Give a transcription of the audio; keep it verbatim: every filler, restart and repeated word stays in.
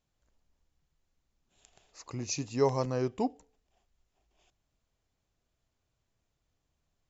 включить йога на ютуб